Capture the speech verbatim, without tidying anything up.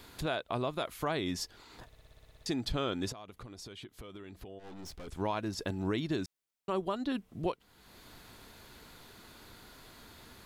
that. I love that phrase. In turn, this art of connoisseurship further informs both writers and readers. I wondered what